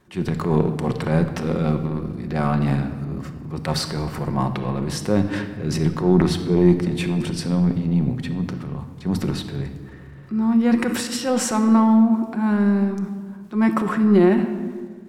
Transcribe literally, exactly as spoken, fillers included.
Čili jako portrét ideálně vltavského formátu, ale vy jste s Jirkou dospěli k něčemu přece jenom jinému. K čemu to bylo? K čemu jste dospěli? No, Jirka přišel za mnou e, do mé kuchyně